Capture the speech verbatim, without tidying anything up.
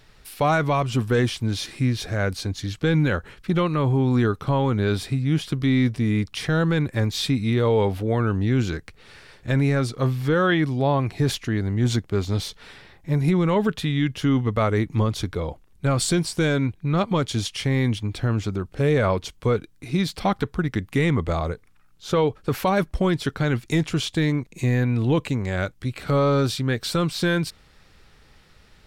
five observations he's had since he's been there. If you don't know who Lyor Cohen is, he used to be the chairman and C E O of Warner Music, and he has a very long history in the music business, and he went over to YouTube about eight months ago. Now, since then, not much has changed in terms of their payouts, but he's talked a pretty good game about it. So the five points are kind of interesting in looking at because you make some sense.